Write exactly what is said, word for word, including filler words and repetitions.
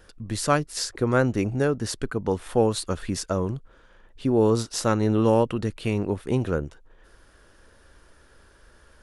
Besides commanding no despicable force of his own, he was son-in-law to the King of England.